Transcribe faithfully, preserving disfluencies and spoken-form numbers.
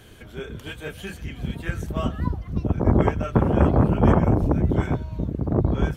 Także życzę wszystkim zwycięstwa, ale tylko jedna drużyna może wygrać. Także to jest